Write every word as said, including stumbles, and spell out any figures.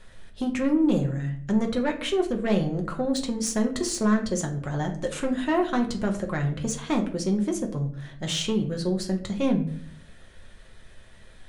He drew nearer, and the direction of the rain caused him so to slant his umbrella that from her height above the ground his head was invisible, as she was also to him.